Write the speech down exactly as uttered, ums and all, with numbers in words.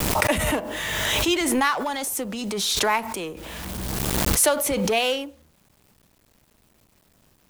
He does not want us to be distracted. So today,